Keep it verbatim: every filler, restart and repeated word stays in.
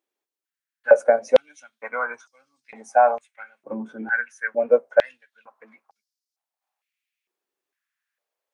Las canciones anteriores fueron utilizados para promocionar el segundo tráiler de la película.